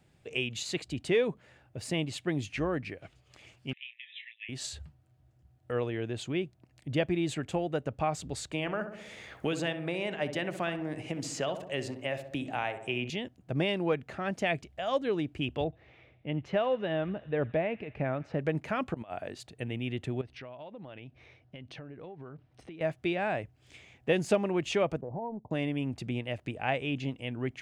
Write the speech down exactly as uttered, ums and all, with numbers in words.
age sixty-two, of Sandy Springs, Georgia. In a news release earlier this week, deputies were told that the possible scammer was a man identifying himself as an F B I agent. The man would contact elderly people and tell them their bank accounts had been compromised and they needed to withdraw all the money and turn it over to the F B I. Then someone would show up at the home claiming to be an F B I agent and re-